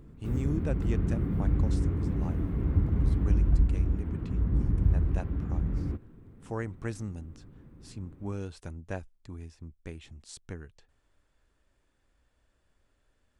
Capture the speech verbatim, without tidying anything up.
He knew that the attempt might cost him his life, but was willing to gain liberty even at that price, for imprisonment seemed worse than death to his impatient spirit.